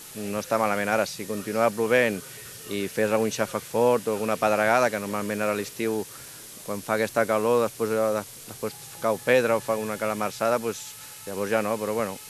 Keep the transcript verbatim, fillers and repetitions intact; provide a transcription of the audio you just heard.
no està malament ara. Si continua plovent i fes algun xàfec fort o alguna pedregada, que normalment ara a l'estiu, quan fa aquesta calor, després, després cau pedra o fa una calamarsada, doncs llavors ja no, però bueno,